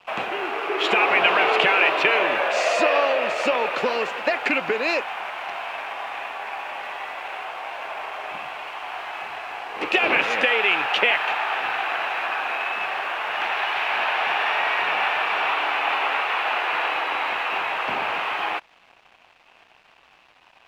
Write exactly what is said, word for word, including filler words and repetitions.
Stopping the ref's count at two. So, so close. That could have been it. Devastating kick.